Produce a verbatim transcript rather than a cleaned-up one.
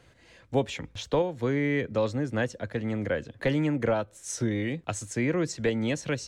В общем, что вы должны знать о Калининграде? Калининградцы ассоциируют себя не с Россией,